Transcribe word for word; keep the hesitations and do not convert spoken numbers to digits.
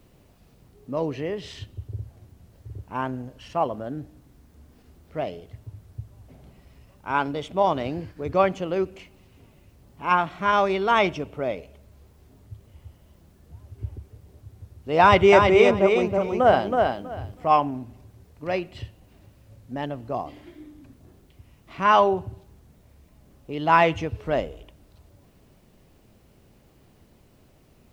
Moses and Solomon prayed. And this morning we're going to look at how Elijah prayed. The idea, the idea being that we can, we learn, can learn from great men of God how Elijah prayed.